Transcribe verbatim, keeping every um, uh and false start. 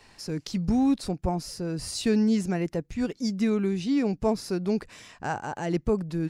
Ce kibbutz, on pense sionisme à l'état pur, idéologie, on pense donc à, à l'époque de,